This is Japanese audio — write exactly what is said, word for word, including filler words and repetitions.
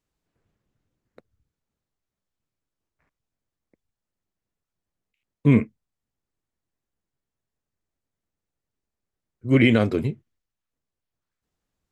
うん。グリーンランドに。